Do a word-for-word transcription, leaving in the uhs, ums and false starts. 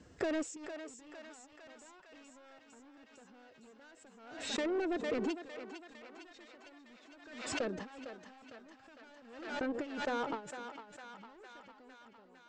षण्णवत्यधिक स्पर्धा